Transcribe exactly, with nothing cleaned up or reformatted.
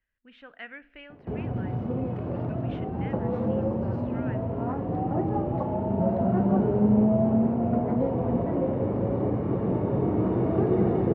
We shall ever fail to realize it, but we should never cease to strive for it.